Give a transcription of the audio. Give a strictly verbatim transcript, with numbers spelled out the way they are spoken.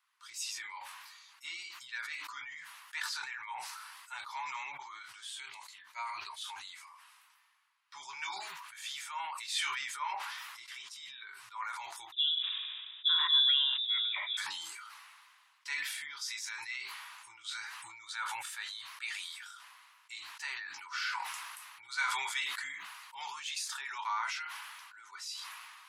précisément. Et il avait connu personnellement un grand nombre de ceux dont il parle dans son livre. Pour nous, vivants et survivants, écrit-il dans l'avant-propos, venir. Telles furent ces années où nous, où nous avons failli périr. Et tels nos chants. Nous avons vécu, enregistré l'orage, le voici.